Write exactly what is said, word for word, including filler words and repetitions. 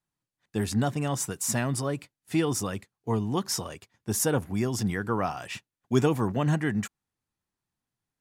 There's nothing else that sounds like, feels like, or looks like the set of wheels in your garage. With over one hundred twenty